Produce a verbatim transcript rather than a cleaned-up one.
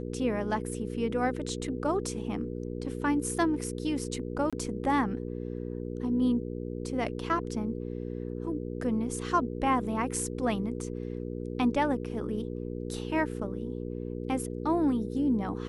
dear Alexei Fyodorovich, to go to him, to find some excuse to go to them. I mean, to that captain. Oh, goodness, how badly I explain it. And delicately, carefully, as only you know